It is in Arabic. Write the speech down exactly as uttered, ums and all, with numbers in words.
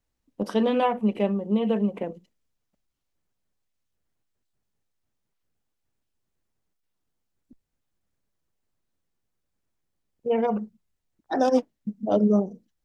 فتخلينا نعرف نكمل، نقدر نكمل. يا رب. انا وإنت ان شاء الله.